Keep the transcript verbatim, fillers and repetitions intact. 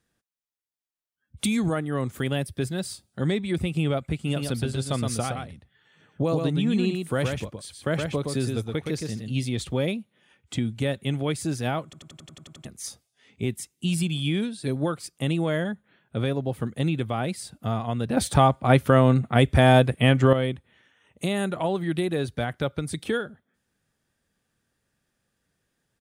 Do you run your own freelance business? Or maybe you're thinking about picking up some business on the side? Well, well then, then you need FreshBooks. FreshBooks, FreshBooks is the quickest and easiest way to get invoices out. It's easy to use. It works anywhere, available from any device, uh, on the desktop, iPhone, iPad, Android, and all of your data is backed up and secure.